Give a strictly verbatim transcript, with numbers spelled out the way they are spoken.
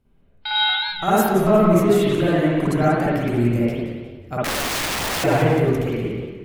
आज सुबह मिसेस शुक्ला ने गुजरात तक डिलीवरी दी। अब चाहे तो